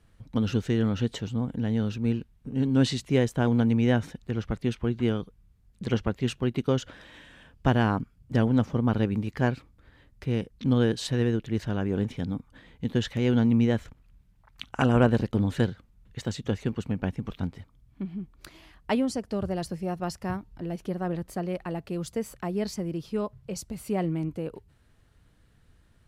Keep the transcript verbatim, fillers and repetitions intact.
cuando sucedieron los hechos, ¿no? En el año dos mil no existía esta unanimidad de los partidos políticos, de los partidos políticos para, de alguna forma, reivindicar que no de, se debe de utilizar la violencia, ¿no? Entonces, que haya unanimidad a la hora de reconocer esta situación, pues me parece importante. Uh-huh. Hay un sector de la sociedad vasca, la izquierda abertzale, a la que usted ayer se dirigió especialmente.